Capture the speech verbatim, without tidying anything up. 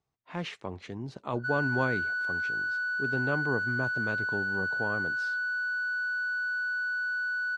Hash functions are one-way functions with a number of mathematical requirements.